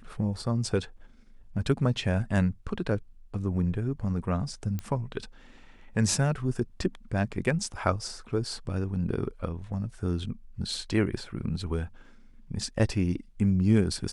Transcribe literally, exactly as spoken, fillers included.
before sunset. I took my chair and put it out of the window upon the grass, then followed it, and sat with it tipped back against the house, close by the window of one of those mysterious rooms where Miss Etty immures herself